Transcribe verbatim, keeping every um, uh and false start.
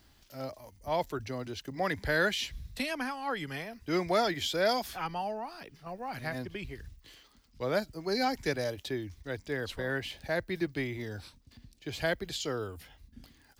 uh, Alford joined us. Good morning, Parrish. Tim, how are you, man? Doing well. Yourself? I'm all right. All right. Happy and, to be here. Well, that we like that attitude right there, That's Parrish. Right. Happy to be here. Just happy to serve.